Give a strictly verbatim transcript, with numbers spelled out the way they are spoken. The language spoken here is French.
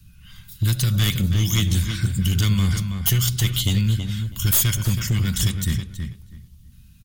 L'Atabeg Bouride de Dama Turtekin préfère conclure un traité.